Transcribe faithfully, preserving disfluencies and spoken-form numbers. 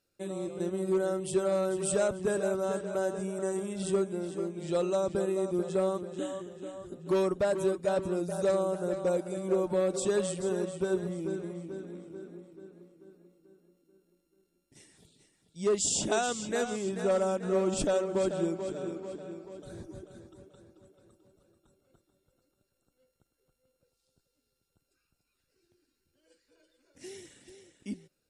نمیدونم چرا امشب دل من مدینه‌ای شده، انشالله برید اونجا گربت قبرستان بقیع رو با چشمت ببین. یه شم نمیذارن روشن باشه،